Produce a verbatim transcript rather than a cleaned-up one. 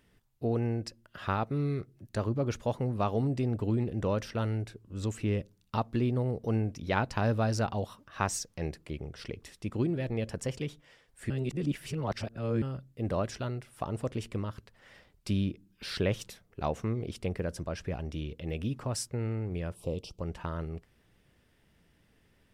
und haben darüber gesprochen, warum den Grünen in Deutschland so viel Ablehnung und ja teilweise auch Hass entgegenschlägt. Die Grünen werden ja tatsächlich für in Deutschland verantwortlich gemacht, die schlecht laufen. Ich denke da zum Beispiel an die Energiekosten. Mir fällt spontan